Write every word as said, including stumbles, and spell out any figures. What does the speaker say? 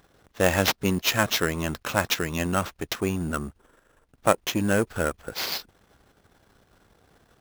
There has been chattering and clattering enough between them, but to no purpose.